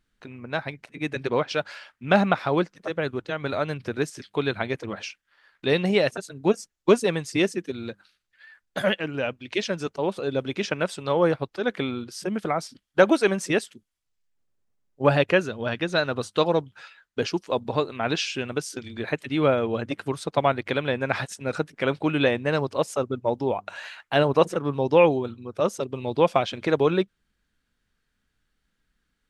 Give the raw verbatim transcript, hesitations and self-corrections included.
منها حاجات كتير جدا تبقى وحشه، مهما حاولت تبعد وتعمل ان انترست لكل الحاجات الوحشه، لان هي اساسا جزء جزء من سياسه الابلكيشنز التواصل، الابلكيشن نفسه ان هو يحط لك السم في العسل، ده جزء من سياسته. وهكذا وهكذا. انا بستغرب بشوف ابهات، معلش انا بس الحته دي وهديك فرصه طبعا للكلام، لان انا حاسس ان انا خدت الكلام كله، لان انا متاثر بالموضوع. انا متاثر بالموضوع ومتاثر بالموضوع، فعشان كده بقول لك